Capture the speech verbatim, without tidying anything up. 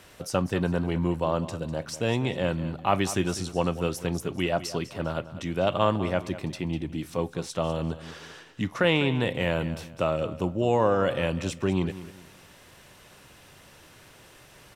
something and then we move on to the next thing. And obviously this is one of those things that we absolutely cannot do that on. We have to continue to be focused on Ukraine and the the war and just bringing